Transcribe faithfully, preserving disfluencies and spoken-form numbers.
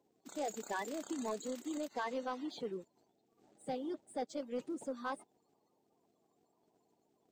के अधिकारियों की मौजूदगी में कार्यवाही शुरू। संयुक्त सचिव ऋतु सुहास।